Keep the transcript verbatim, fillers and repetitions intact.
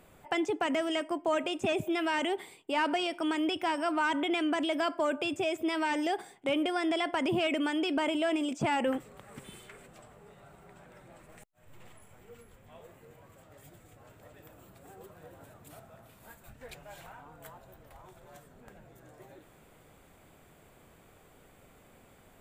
సర్పంచ్ పదవులకు పోటీ చేసిన వారు యాభై ఒక్క మంది కాగా వార్డు నెంబర్లుగా పోటీ చేసిన వాళ్ళు రెండు వందల పదిహేడు మంది బరిలో నిలిచారు.